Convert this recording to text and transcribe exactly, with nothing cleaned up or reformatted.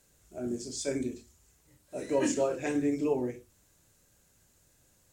and is ascended at God's right hand in glory.